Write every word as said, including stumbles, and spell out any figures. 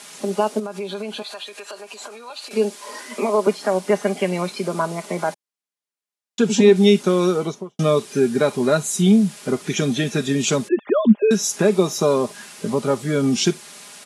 Za tym ma, że większość naszych piosenek jest o miłości, więc mogło być to piosenki o miłości do mamy jak najbardziej. Jeszcze przyjemniej to rozpocznę od gratulacji. Rok tysiąc dziewięćset dziewięćdziesiąty. Z tego, co potrafiłem szybko